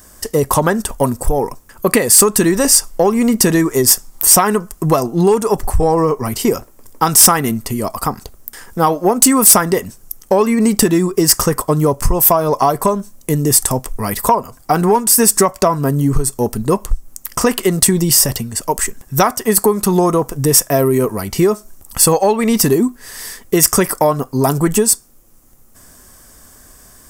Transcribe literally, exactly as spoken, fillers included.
a comment on Quora. Okay, so to do this, all you need to do is sign up, well, load up Quora right here and sign in to your account. Now, once you have signed in, all you need to do is click on your profile icon in this top right corner. And once this drop-down menu has opened up, click into the settings option. That is going to load up this area right here. So all we need to do is click on languages.